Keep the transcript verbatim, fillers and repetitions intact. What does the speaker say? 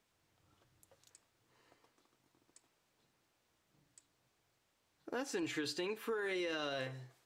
That's interesting for a uh,